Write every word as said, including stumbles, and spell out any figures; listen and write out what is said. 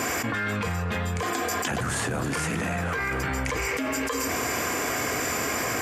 la douceur de ses lèvres.